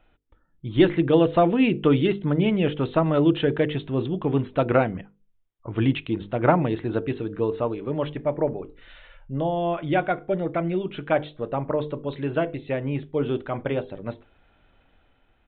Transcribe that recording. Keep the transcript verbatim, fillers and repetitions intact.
Если голосовые, то есть мнение, что самое лучшее качество звука в Инстаграме. В личке Инстаграма, если записывать голосовые. Вы можете попробовать. Но я как понял, там не лучше качество. Там просто после записи они используют компрессор.